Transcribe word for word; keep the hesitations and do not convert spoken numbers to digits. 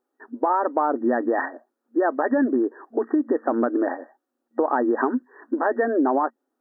बार बार दिया गया है। यह भजन भी उसी के संबंध में है। तो आइए हम भजन नवासी